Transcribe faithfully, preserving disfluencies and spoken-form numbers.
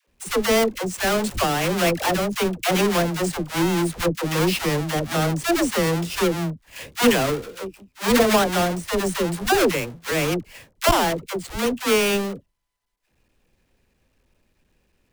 So then it sounds fine. Like, I don't think anyone disagrees with the notion that non-citizens shouldn't, you know, we don't want non-citizens voting, right? But it's linking